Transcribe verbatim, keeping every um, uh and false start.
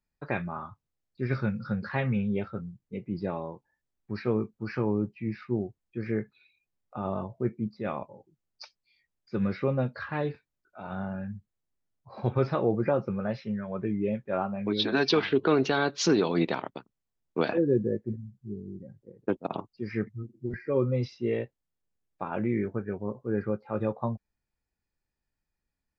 他敢吗？就是很很开明，也很也比较不受不受拘束，就是呃会比较怎么说呢？开呃，我不知道我不知道怎么来形容，我的语言表达能我觉力有点差。得就是更加自由一点儿吧。对，对对对，更自由一点，对，是的。就是不不受那些法律或者或或者说条条框框。